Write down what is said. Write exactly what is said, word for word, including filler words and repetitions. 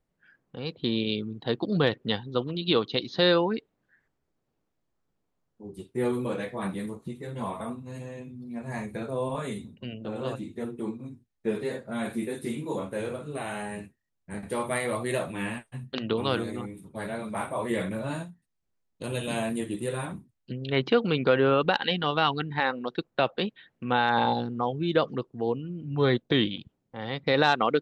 Đấy thì mình thấy cũng mệt nhỉ, giống như kiểu chạy sale ấy. Một chỉ tiêu mở tài khoản chỉ một chi tiêu nhỏ trong ờ, ngân hàng tớ thôi. Ừ, Tớ đúng là rồi. chỉ tiêu chúng tớ thì- à, chỉ tiêu chính của bọn tớ vẫn là à, cho vay và huy động mà. Ừ, đúng Còn rồi, đúng rồi. người- ngoài ra còn bán bảo hiểm nữa, cho nên Ừ. là nhiều chỉ tiêu lắm. Ừ, ngày trước mình có đứa bạn ấy nó vào ngân hàng nó thực tập ấy, mà nó huy động được vốn mười tỷ. Đấy, thế là nó được